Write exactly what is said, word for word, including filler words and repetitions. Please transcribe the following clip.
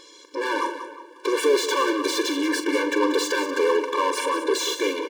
Now, for the first time, the city youth began to understand the old Pathfinder's sting.